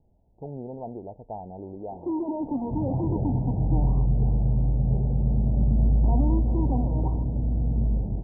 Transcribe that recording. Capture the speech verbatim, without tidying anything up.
พรุ่งนี้เป็นวันหยุดราชการนะรู้หรือยัง